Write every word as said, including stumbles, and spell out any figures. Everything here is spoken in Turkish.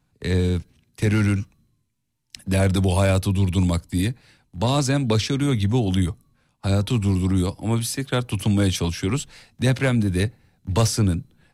e, terörün derdi bu hayatı durdurmak diye. Bazen başarıyor gibi oluyor. Hayatı durduruyor ama biz tekrar tutunmaya çalışıyoruz. Depremde de basının